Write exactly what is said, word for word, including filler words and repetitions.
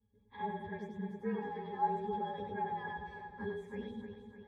as the person's growing and how he's growing up on the screen.